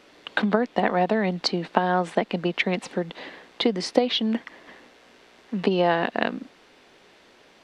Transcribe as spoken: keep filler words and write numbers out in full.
convert that rather into files that can be transferred to the station via um,